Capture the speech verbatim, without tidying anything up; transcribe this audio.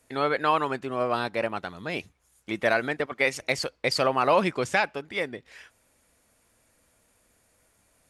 nueve, no, noventa y nueve van a querer matarme a mí. Literalmente, porque es, eso, eso es lo más lógico, exacto, ¿entiendes?